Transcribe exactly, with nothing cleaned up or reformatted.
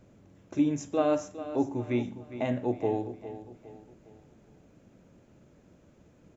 Cleanz Plus, Ocuvite and Oppo